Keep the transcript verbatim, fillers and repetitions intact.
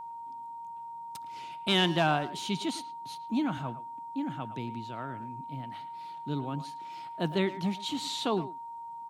And uh, she's just, you know how you know how babies are and, and little ones. Uh, they're they're just so